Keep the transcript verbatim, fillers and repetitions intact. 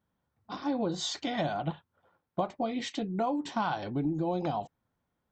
I was scared, but wasted no time in going out.